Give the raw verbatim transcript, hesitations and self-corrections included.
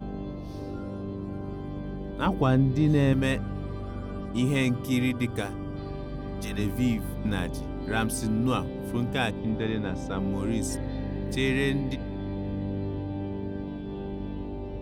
nakwa ndị na-eme ihe nkiri dịka Genevieve Nnaji, Ramsey Nouah, Funke Akindele na Sam Morris chere ndị